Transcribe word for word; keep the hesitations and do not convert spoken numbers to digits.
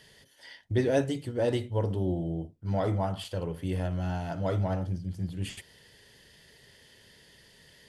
بيبقى ليك بيبقى ليك برضو مواعيد معينة تشتغلوا فيها، ما مواعيد معينة ما تنزلوش